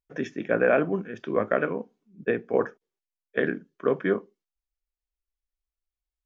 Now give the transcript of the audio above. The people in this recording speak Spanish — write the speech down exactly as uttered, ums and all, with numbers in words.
artística del álbum estuvo a cargo de por el propio